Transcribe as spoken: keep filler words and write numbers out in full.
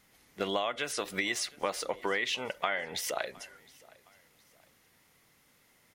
The largest of these was Operation Ironside.